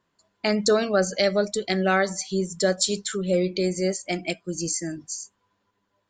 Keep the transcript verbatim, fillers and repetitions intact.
Antoine was able to enlarge his duchy through heritages and acquisitions.